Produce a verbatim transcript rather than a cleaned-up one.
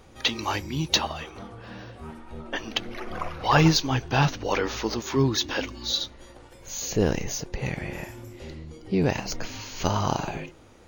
My me time. And why is my bathwater full of rose petals? Silly superior, you ask far